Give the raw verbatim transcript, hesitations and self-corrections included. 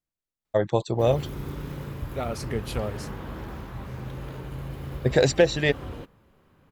Harry Potter world. That's a good choice. Because especially